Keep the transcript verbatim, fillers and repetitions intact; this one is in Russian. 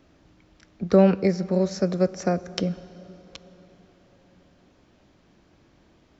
дом из бруса двадцатки